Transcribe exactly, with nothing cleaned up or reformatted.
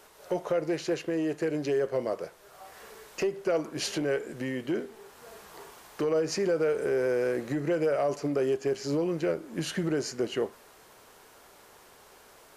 o kardeşleşmeyi yeterince yapamadı. Tek dal üstüne büyüdü. Dolayısıyla da e, gübre de altında yetersiz olunca üst gübresi de çok